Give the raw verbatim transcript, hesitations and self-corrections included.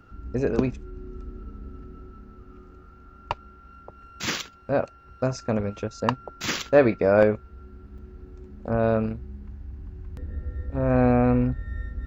Is it that we've... Oh, that's kind of interesting. There we go. Um... Um...